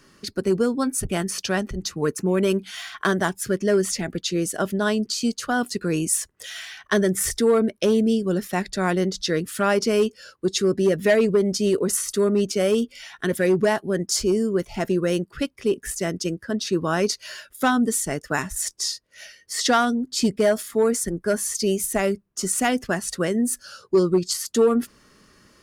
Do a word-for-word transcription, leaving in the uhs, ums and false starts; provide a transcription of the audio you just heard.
but they will once again strengthen towards morning, and that's with lowest temperatures of nine to twelve degrees. And then Storm Amy will affect Ireland during Friday, which will be a very windy or stormy day and a very wet one too, with heavy rain quickly extending countrywide from the southwest. Strong to gale force and gusty south to southwest winds will reach storm